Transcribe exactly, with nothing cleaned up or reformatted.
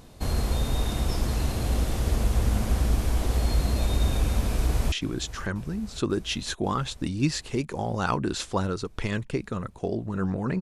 She was trembling so that she squashed the yeast cake all out as flat as a pancake on a cold winter morning.